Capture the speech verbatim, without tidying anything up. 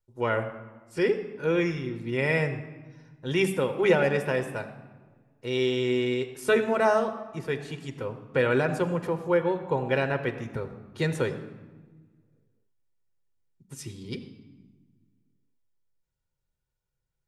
Where. ¿Sí? Uy, bien. Listo. Uy, a ver, esta, esta. Eh, soy morado y soy chiquito, pero lanzo mucho fuego con gran apetito. ¿Quién soy? Sí.